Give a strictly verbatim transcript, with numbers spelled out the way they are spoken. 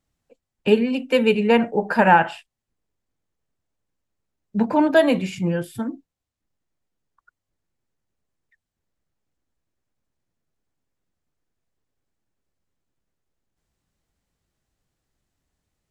Evlilikte verilen o karar. Bu konuda ne düşünüyorsun?